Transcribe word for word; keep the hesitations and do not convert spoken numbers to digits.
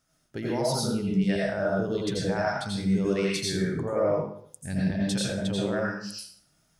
but you also need the uh, ability to adapt and the ability to grow and, and, to, and to learn.